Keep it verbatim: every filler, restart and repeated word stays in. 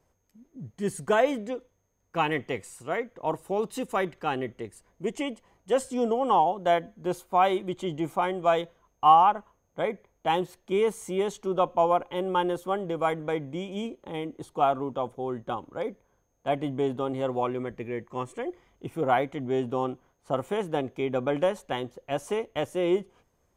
disguised kinetics, right, or falsified kinetics, which is just you know now that this phi which is defined by r, right, times k C s to the power n minus one divided by d E and square root of whole term, right. That is based on here volumetric rate constant. If you write it based on surface, then k double dash times S A, S A is